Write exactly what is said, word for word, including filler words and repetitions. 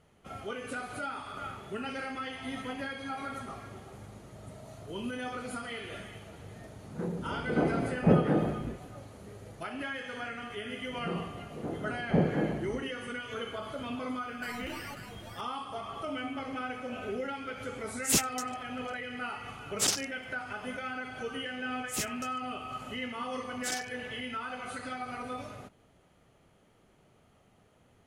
ഒരു ചർച്ച ഗുണകരമായി ഈ പഞ്ചായത്തിൽ നടന്നിട്ടുണ്ടോ? ഒന്നിനും അവർക്ക് സമയമില്ല. ആകെ ചർച്ച എന്താണ്? പഞ്ചായത്ത് ഭരണം എനിക്ക് വേണം. ഇവിടെ യു ഡി എഫിന് ഒരു പത്ത് മെമ്പർമാരുണ്ടെങ്കിൽ ആ പത്ത് മെമ്പർമാർക്കും ഊഴം വെച്ച് പ്രസിഡന്റ് ആവണം എന്ന് പറയുന്ന വൃത്തികെട്ട അധികാര കൊതിയല്ലാതെ എന്താണ് ഈ മാവൂർ പഞ്ചായത്തിൽ ഈ നാല് വർഷക്കാലം നടന്നത്?